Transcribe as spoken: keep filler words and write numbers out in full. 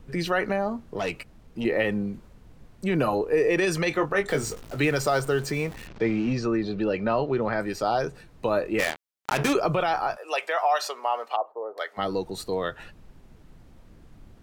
these right now. Like, yeah, and you know, it, it is make or break because being a size thirteen, they easily just be like, no, we don't have your size. But yeah, I do. But I, I like there are some mom and pop stores, like my local store.